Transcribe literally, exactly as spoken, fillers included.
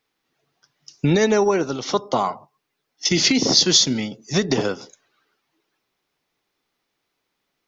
Nnan awal d lfeṭṭa, tif-it tsusmi, d ddheb.